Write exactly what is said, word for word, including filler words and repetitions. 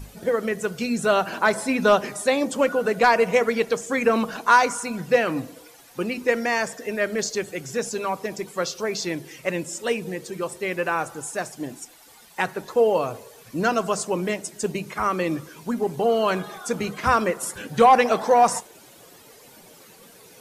Pyramids of Giza, I see the same twinkle that guided Harriet to freedom. I see them. Beneath their masks and their mischief exists an authentic frustration and enslavement to your standardized assessments. At the core, none of us were meant to be common. We were born to be comets, darting across